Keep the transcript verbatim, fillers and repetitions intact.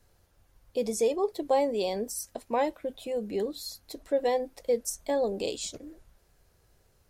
It is able to bind the ends of microtubules to prevent its elongation.